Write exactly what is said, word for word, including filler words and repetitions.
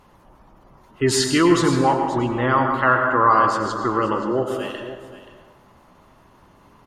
His skills in what we now characterize as guerrilla warfare